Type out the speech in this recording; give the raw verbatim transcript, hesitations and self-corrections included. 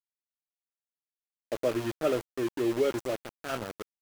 Father, you tell us that your word is like a hammer that